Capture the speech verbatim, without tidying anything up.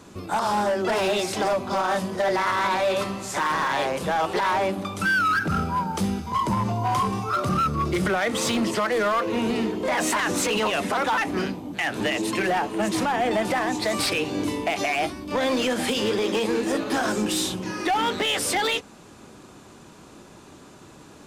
Always look on the light side of life. If life seems jolly rotten, there's something you've forgotten, and that's to laugh and smile and dance and sing. When you're feeling in the dumps, don't be silly.